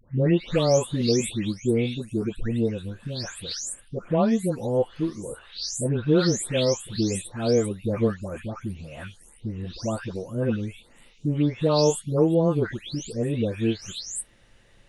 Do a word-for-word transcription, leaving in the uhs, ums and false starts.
Many trials he made to regain the good opinion of his master, but finding them all fruitless, and observing Charles to be entirely governed by Buckingham, his implacable enemy, he resolved no longer to keep any measures